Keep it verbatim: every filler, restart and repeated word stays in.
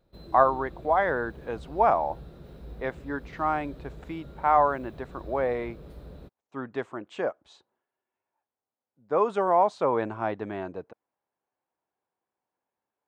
are required as well if you're trying to feed power in a different way through different chips. Those are also in high demand at the